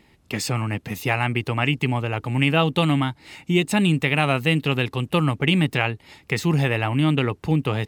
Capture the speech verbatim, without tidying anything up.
que son un especial ámbito marítimo de la comunidad autónoma y están integradas dentro del contorno perimetral que surge de la unión de los puntos